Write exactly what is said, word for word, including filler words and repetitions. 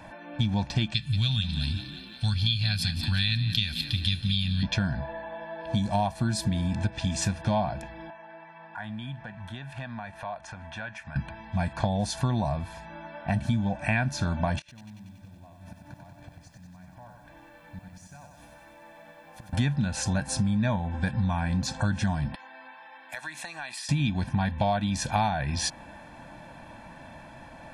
He will take it willingly, for he has a grand gift to give me in return. He offers me the peace of God. I need but give him my thoughts of judgment, my calls for love, and he will answer by showing me the love that God placed in my heart, myself. Forgiveness lets me know that minds are joined. Everything I see with my body's eyes